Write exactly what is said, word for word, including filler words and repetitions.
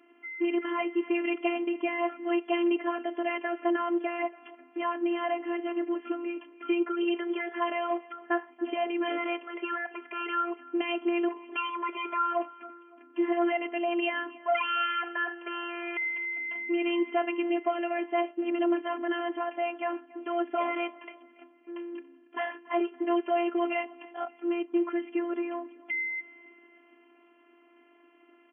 मेरे भाई की फेवरेट कैंडी क्या है? वो एक कैंडी खाता तो रहता, उसका नाम क्या है? याद नहीं आ रहा, घर जाके पूछ लूंगी। चिंकू ये तुम क्या खा रहे हो? जेरी मैंने मुझे वापस कर रहा हूँ, मैं एक ले लूँ? नहीं मुझे दो। मैंने तो ले लिया। मेरे इंस्टा पे कितने फॉलोअर्स है? ये मेरा मजाक बनाना चाहते हैं क्या? दो सौ। अरे दो सौ एक हो गए। मैं इतनी खुश क्यों हो रही हूँ?